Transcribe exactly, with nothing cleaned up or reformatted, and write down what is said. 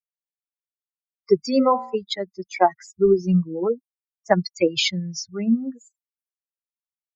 The demo featured the tracks "Losing All", "Temptations", "Wings?